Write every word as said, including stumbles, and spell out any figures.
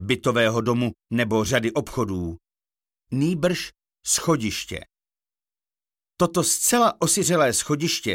bytového domu nebo řady obchodů, nýbrž schodiště. Toto zcela osiřelé schodiště